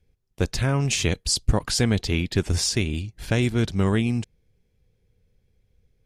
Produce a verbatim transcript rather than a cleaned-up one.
The township's proximity to the sea favored marine